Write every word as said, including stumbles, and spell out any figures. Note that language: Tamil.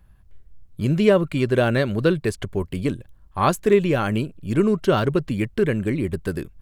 இந்தியாவுக்கு எதிரான முதல் டெஸ்ட் போட்டியில் ஆஸ்திரேலியா அணி இருநூற்று அறுபத்து எட்டு ரன்கள் எடுத்தது.